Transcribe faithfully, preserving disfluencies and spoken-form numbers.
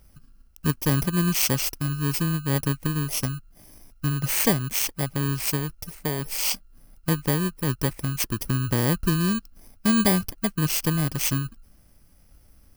The gentlemen assist in using the word evolution in the sense of a reserved force, a very great difference between their opinion and that of Mister Madison.